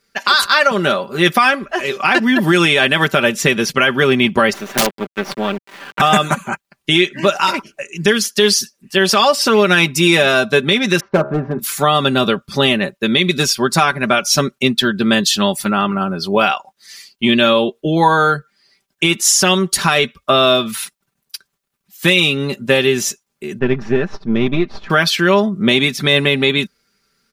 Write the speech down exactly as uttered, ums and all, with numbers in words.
I, I don't know if I'm. I really. I never thought I'd say this, but I really need Bryce's help with this one. Um, you, but I, there's there's there's also an idea that maybe this stuff isn't from another planet. That maybe this we're talking about some interdimensional phenomenon as well. You know, or it's some type of thing that is that exists. Maybe it's terrestrial. Maybe it's man-made. Maybe it's